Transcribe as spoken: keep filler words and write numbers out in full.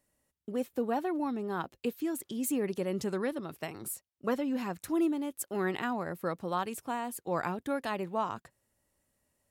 With the weather warming up, it feels easier to get into the rhythm of things. Whether you have twenty minutes or an hour for a Pilates class or outdoor guided walk,